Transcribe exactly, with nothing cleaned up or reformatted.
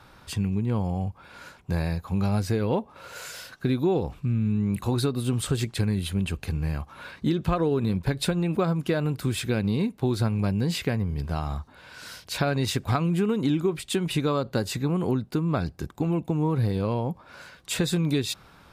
하시는군요. 네, 건강하세요. 그리고 음, 거기서도 좀 소식 전해주시면 좋겠네요. 일팔오오 님, 백천님과 함께하는 두 시간이 보상받는 시간입니다. 차은희 씨, 광주는 일곱 시쯤 비가 왔다. 지금은 올 듯 말 듯 꾸물꾸물해요. 최순계 씨,